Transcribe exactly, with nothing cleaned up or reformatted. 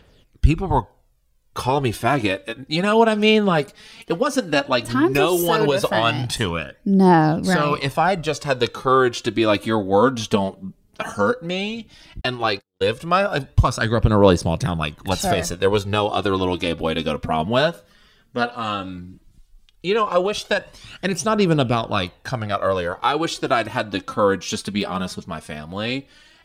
people were calling me faggot. And you know what I mean? Like, it wasn't that like Times no so one was different. onto it. No, right. So if I just had the courage to be like, your words don't hurt me, and like lived my life. Plus, I grew up in a really small town. Like, let's sure. face it, there was no other little gay boy to go to prom with. But, um, you know, I wish that, and it's not even about like coming out earlier. I wish that I'd had the courage just to be honest with my family